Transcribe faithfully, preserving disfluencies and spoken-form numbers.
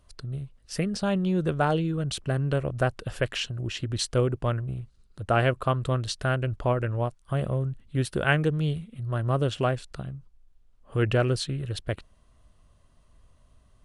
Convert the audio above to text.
to me, since I knew the value and splendor of that affection which he bestowed upon me, that I have come to understand and pardon what I own used to anger me in my mother's lifetime, her jealousy, respect.